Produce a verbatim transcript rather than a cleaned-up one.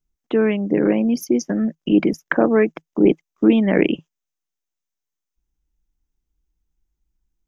During the rainy season it is covered with greenery.